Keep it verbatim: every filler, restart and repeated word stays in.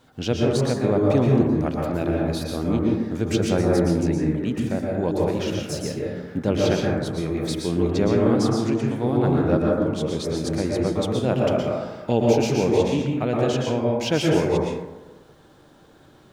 że Polska była piątym partnerem Estonii, wyprzedzając między innymi Litwę, Łotwę i Szwecję. Dalszemu rozwojowi wspólnych działań ma służyć powołana niedawno Polsko-Estońska Izba Gospodarcza. O przyszłości, ale też o przeszłości